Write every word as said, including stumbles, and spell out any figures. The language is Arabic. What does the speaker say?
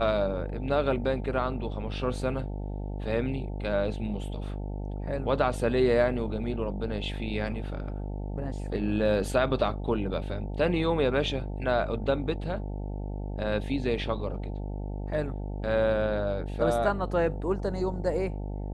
ابنها غلبان كده عنده خمستاشر سنة، فاهمني، كان اسمه مصطفى. حلو. واد عسلية يعني وجميل وربنا يشفيه يعني. ف ربنا يشفيه. صعبت على الكل بقى، فاهم. تاني يوم يا باشا احنا قدام بيتها آه في زي شجرة كده. حلو. آه ف... طب استنى، طيب تقول تاني يوم ده ايه؟